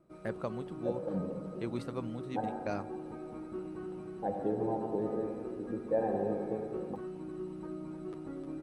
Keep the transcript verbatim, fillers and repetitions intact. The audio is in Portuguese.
Época muito boa. Eu gostava muito de brincar. Aqui é uma coisa que, sinceramente,